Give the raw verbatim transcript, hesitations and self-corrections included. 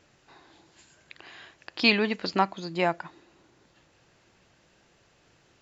какие люди по знаку зодиака